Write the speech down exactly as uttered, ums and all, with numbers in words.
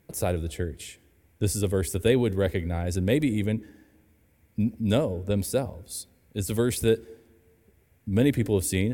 outside of the church. This is a verse that they would recognize and maybe even know themselves. It's a verse that many people have seen.